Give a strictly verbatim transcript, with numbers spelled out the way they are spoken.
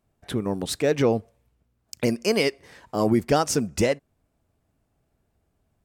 to a normal schedule. And in it, uh, we've got some dead